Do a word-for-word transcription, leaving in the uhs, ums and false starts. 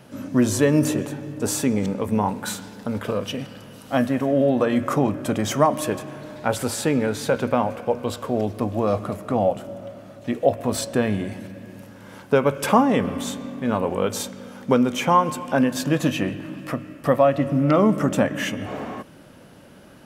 resented the singing of monks and clergy and did all they could to disrupt it as the singers set about what was called the work of God, the Opus Dei. There were times, in other words, when the chant and its liturgy pro- provided no protection